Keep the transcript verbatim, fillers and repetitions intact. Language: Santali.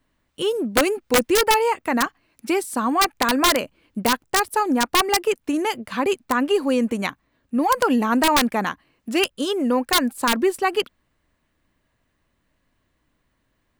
ᱤᱧ ᱵᱟᱹᱧ ᱯᱟᱹᱛᱭᱟᱹᱣ ᱫᱟᱲᱮᱭᱟᱜ ᱠᱟᱱᱟ ᱡᱮ ᱥᱟᱶᱟᱨ ᱛᱟᱞᱢᱟ ᱨᱮ ᱰᱟᱠᱛᱟᱨ ᱥᱟᱣ ᱧᱟᱯᱟᱢ ᱞᱟᱹᱜᱤᱫ ᱛᱤᱱᱟᱹᱜ ᱜᱷᱟᱹᱲᱤᱡ ᱛᱟᱸᱜᱤ ᱦᱩᱭᱮᱱ ᱛᱤᱧᱟᱹ ! ᱱᱚᱶᱟ ᱫᱚ ᱞᱟᱸᱫᱟᱣᱟᱱ ᱠᱟᱱᱟ ᱡᱮ ᱤᱧ ᱱᱚᱝᱠᱟᱱ ᱥᱟᱨᱵᱷᱤᱥ ᱞᱟᱹᱜᱤᱫ